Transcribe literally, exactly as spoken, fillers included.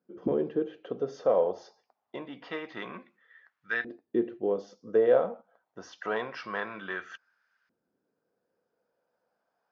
pointed to the south, indicating that it was there the strange man lived.